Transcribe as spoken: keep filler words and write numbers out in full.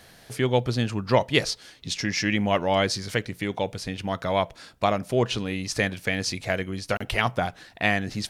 field goal percentage will drop. Yes, his true shooting might rise, his effective field goal percentage might go up, but unfortunately, standard fantasy categories don't count that, and his